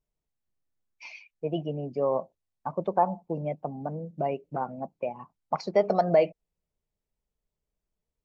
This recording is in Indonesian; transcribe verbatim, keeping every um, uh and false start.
Jadi gini Jo, aku tuh kan punya temen baik banget ya. Maksudnya teman baik